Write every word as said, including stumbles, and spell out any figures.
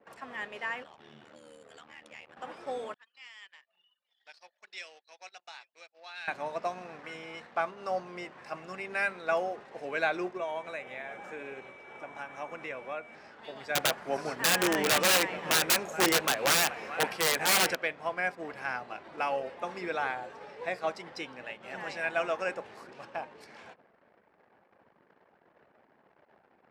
ทำงานไม่ได้เหรอ? เออ แล้วงานใหญ่มันต้องโทรทั้งงานอะ แล้วเขาคนเดียวเขาก็ลำบากด้วย เพราะว่า เขาก็ต้องมีปั๊มนม มีทำนู่นนี่นั่น แล้ว โอ้โฮ เวลาลูกร้อง อะไรอย่างเงี้ย คือลำพังเขาคนเดียวก็คงจะแบบหัวหมุนน่าดู เราก็เลยมานั่งคุยกันใหม่ว่า โอเค ถ้าเราจะเป็นพ่อแม่ full time อะ เราต้องมีเวลาให้เขาจริง ๆ อะไรอย่างเงี้ย เพราะฉะนั้นแล้วเราก็เลยตกลงกันว่า